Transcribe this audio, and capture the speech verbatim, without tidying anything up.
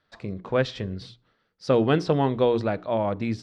asking questions. So when someone goes like, oh, these